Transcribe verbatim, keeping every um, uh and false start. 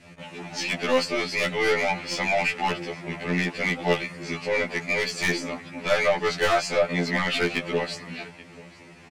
S hitrostjo zmagujemo samo v športu, v prometu nikoli, zato ne tekmuj s cesto, daj nogo z gasa in zmanjšaj hitrost.